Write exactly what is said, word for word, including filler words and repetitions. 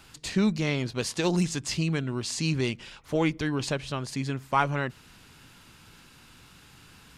two games, but still leads the team in receiving. forty-three receptions on the season, five hundred